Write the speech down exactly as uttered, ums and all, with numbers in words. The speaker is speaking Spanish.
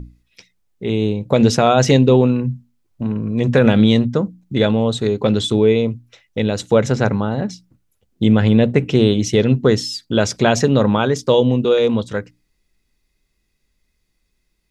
Eh, cuando estaba haciendo un, un entrenamiento, digamos, eh, cuando estuve en las Fuerzas Armadas, imagínate que hicieron pues las clases normales, todo el mundo debe mostrar